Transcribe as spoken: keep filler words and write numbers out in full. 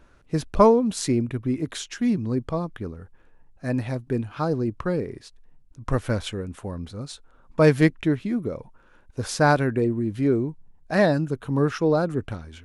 His poems seem to be extremely popular and have been highly praised, the professor informs us, by Victor Hugo, the Saturday Review, and the Commercial Advertiser.